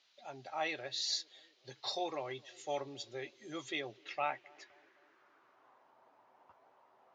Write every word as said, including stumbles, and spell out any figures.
and iris, the choroid forms the uveal tract.